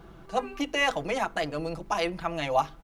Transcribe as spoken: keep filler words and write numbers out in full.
ถ้าพี่เต้เขาไม่อยากแต่งกับมึงเขาไปมึงทำไงวะ